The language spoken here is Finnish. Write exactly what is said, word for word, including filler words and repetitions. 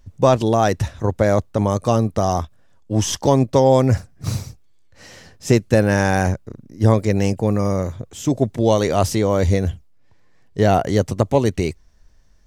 Bud Light rupeaa ottamaan kantaa uskontoon, sitten äh, johonkin niin kuin, äh, sukupuoliasioihin ja, ja tota politiikkaan.